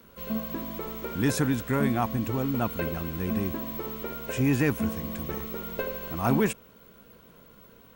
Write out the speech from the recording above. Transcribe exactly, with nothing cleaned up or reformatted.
Lissa is growing up into a lovely young lady. She is everything to me, and I wish...